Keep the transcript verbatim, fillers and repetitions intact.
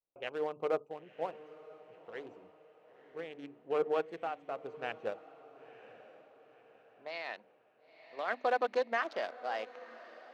Everyone put up twenty points. It's crazy. Randy, what, what's your thoughts about this matchup? Man, Lauren put up a good matchup. Like,